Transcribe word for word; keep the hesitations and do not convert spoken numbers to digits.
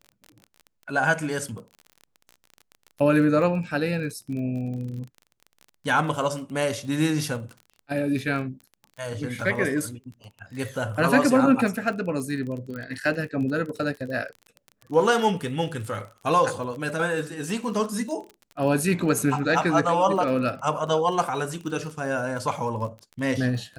لا هات لي اسم بقى. هو اللي بيدربهم حاليا اسمه. يا عم خلاص انت- ماشي، دي دي, دي شاب. ايوه دي شام. ماشي مش انت خلاص. فاكر اسمه. جبتها انا فاكر خلاص يا برضو عم إن كان في احسن. حد برازيلي برضو يعني خدها كمدرب وخدها كلاعب. والله ممكن ممكن فعلا. خلاص خلاص ما تمام. زيكو، انت قلت زيكو. او زيكو بس مش متاكد هبقى اذا كان ادور زيكو لك او لا. هبقى ادور لك على زيكو ده اشوف هي هي صح ولا غلط. ماشي. ماشي.